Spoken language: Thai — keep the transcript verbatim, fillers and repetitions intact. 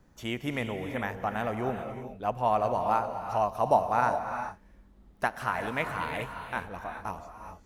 ชี้ที่เมนูใช่ไหมตอนนั้นเรายุ่งแล้วพอเราบอกว่าพอเขาบอกว่าจะขายหรือไม่ขายอ่ะเราก็อ้าว